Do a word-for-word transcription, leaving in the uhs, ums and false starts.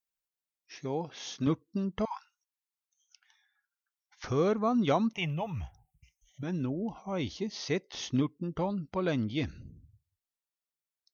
Sjå snurten ta. Før var han jamt innom, men nå har jeg ikke sett snurten ta på lenge.